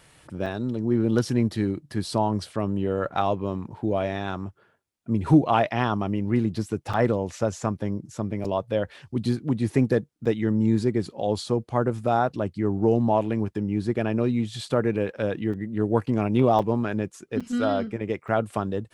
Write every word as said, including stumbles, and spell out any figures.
then. Like we've been listening to to songs from your album Who I Am. I mean, Who I Am. I mean, really, just the title says something something a lot there. Would you would you think that that your music is also part of that? Like you're role modeling with the music. And I know you just started a, a you're you're working on a new album, and it's it's mm-hmm. uh, going to get crowdfunded.